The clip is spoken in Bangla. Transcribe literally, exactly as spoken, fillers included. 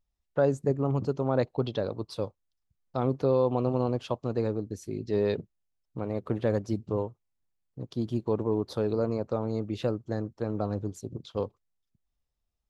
প্রাইস দেখলাম হচ্ছে তোমার এক কোটি টাকা, বুঝছো? তো আমি তো মনে মনে অনেক স্বপ্ন দেখে ফেলতেছি যে মানে এক কোটি টাকা জিতবো, কি কি করবো, বুঝছো? এগুলো নিয়ে তো আমি বিশাল প্ল্যান প্ল্যান বানাই ফেলছি, বুঝছো?